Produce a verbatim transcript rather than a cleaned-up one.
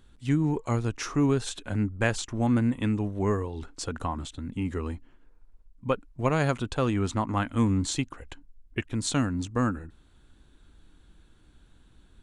"You are the truest and best woman in the world," said Conniston eagerly. "But what I have to tell you is not my own secret. It concerns Bernard."